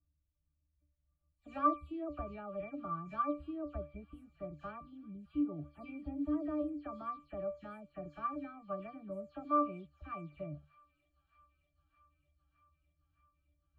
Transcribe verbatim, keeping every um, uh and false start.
રાષ્ટ્રીય પર્યાવરણમાં રાષ્ટ્રીય પદ્ધતિ સરકારની નીતિઓ અને ધંધાદારી સમાજ તરફના સરકારના વલણનો સમાવેશ થાય છે.